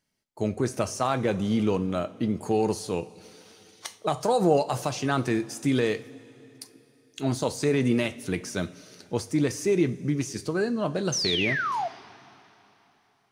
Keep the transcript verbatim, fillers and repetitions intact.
con questa saga di Elon in corso, la trovo affascinante, stile, non so, serie di Netflix o stile serie B B C. Sto vedendo una bella serie